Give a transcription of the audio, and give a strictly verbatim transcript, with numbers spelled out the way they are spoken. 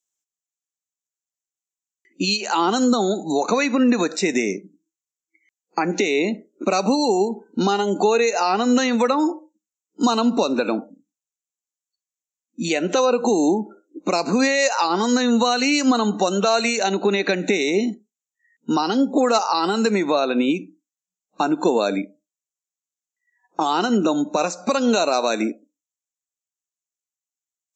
ఈ ఆనందం ఒకవైపు నుండి వచ్చేదే. అంటే ప్రభువు మనం కోరే ఆనందం ఇవ్వడం, మనం పొందడం. ఎంతవరకు ప్రభువే ఆనందం ఇవ్వాలి, మనం పొందాలి అనుకునే కంటే మనం కూడా ఆనందం ఇవ్వాలని అనుకోవాలి. ఆనందం పరస్పరంగా రావాలి.